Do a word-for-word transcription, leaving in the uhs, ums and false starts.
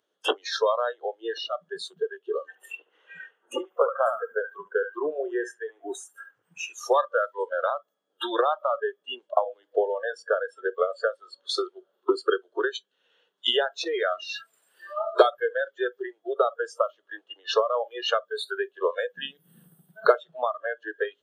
Timișoara-i o mie șapte sute de kilometri. Din păcate, pentru că drumul este îngust și foarte aglomerat, durata de timp a unui polonez care se deplasează spre București e aceeași. Dacă merge prin Budapesta și prin Timișoara, o mie șapte sute de kilometri, ca și cum ar merge pe